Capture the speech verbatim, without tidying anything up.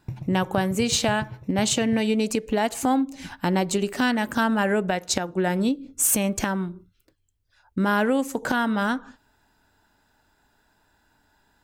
na kuanzisha National Unity Platform anajulikana kama Robert Chagulanyi Sentamu, maarufu kama